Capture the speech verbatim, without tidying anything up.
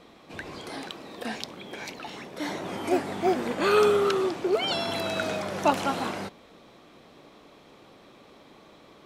爸爸爸。